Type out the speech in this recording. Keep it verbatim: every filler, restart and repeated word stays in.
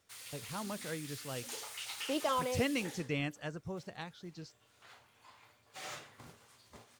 Like, how much are you just like Speak on pretending it. to dance as opposed to actually just